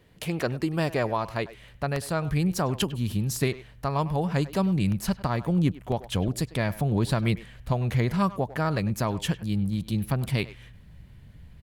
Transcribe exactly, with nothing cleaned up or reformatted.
傾緊啲咩嘅話題，但係相片就足以顯示特朗普喺今年七大工業國組織嘅峰會上面，同其他國家領袖出現意見分歧。